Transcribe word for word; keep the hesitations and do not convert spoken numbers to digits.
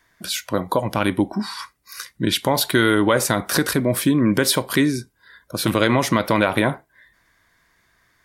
je pourrais encore en parler beaucoup, mais je pense que ouais, c'est un très très bon film, une belle surprise, parce que vraiment je m'attendais à rien.